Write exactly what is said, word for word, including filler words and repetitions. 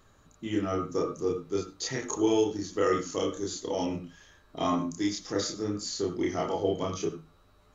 you know, the, the, the tech world is very focused on um, these precedents. So we have a whole bunch of